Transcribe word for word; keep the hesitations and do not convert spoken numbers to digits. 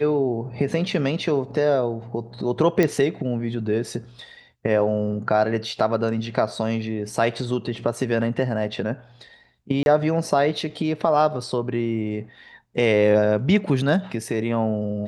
Eu, recentemente, eu até eu, eu tropecei com um vídeo desse. É um cara, ele estava dando indicações de sites úteis para se ver na internet, né? E havia um site que falava sobre é, bicos, né? Que seriam